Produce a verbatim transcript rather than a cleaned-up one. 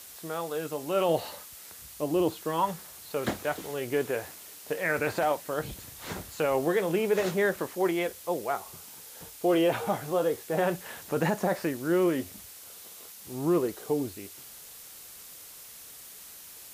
Smell is a little, a little strong, so it's definitely good to, to air this out first. So we're gonna leave it in here for forty-eight, oh wow, forty-eight hours, let it expand, but that's actually really, really cozy.